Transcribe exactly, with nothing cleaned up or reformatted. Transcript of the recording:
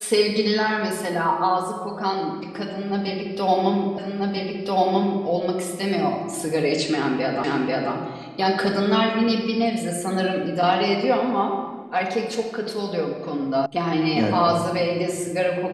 Sevgililer mesela ağzı kokan bir kadınla birlikte olmam, kadınla birlikte olmam olmak istemiyor sigara içmeyen bir adam, yani bir adam. Yani kadınlar bir, ne- bir nebze sanırım idare ediyor ama erkek çok katı oluyor bu konuda. Yani Evet. ağzı ve eli sigara